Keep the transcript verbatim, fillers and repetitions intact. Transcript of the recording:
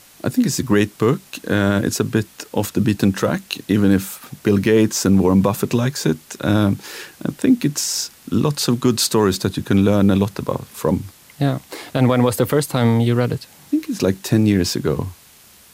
I think it's a great book. Uh, it's a bit off the beaten track, even if Bill Gates and Warren Buffett likes it. Um, I think it's lots of good stories that you can learn a lot about from. Yeah. And when was the first time you read it? I think it's like ten years ago.